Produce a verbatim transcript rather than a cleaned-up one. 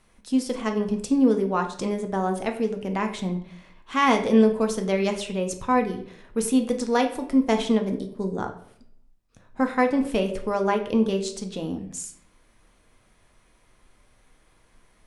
accused of having continually watched in Isabella's every look and action, had, in the course of their yesterday's party, received the delightful confession of an equal love. Her heart and faith were alike engaged to James.